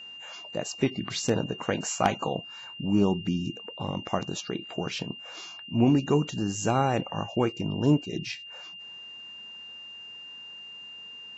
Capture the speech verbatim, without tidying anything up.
That's fifty percent of the crank cycle will be um, part of the straight portion. When we go to design our Huygens linkage,